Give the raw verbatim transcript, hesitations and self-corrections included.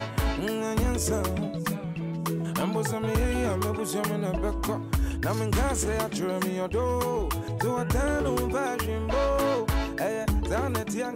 Nyansa Ambosa me ya me busa me na beko na me ngase ya try me odo to atano vajimbo eh zanet